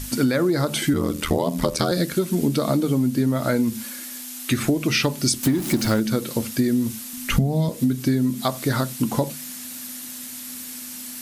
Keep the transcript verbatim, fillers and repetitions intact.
Larry hat für Thor Partei ergriffen, unter anderem indem er ein gefotoshopptes Bild geteilt hat, auf dem Thor mit dem abgehackten Kopf